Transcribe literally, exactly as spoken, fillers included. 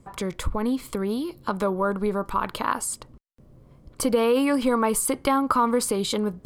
Chapter twenty-three of the Word Weaver podcast. Today you'll hear my sit-down conversation with